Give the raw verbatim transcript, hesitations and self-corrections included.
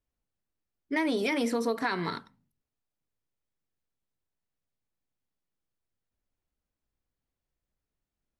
那你那你说说看嘛。